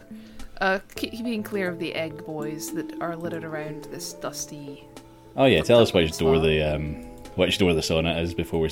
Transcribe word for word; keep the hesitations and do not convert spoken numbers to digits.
Uh, keeping clear of the egg boys that are littered around this dusty... Oh yeah, tell us which door the um, which door the sauna is before we